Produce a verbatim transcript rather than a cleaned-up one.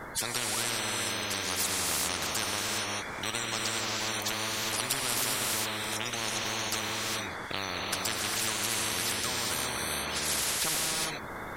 상당히 오래 갔습니다. 그때 막 노래를 만들고 막 밤새면서 공부하고 그때 그 기억이 지금 떠오르네요. 참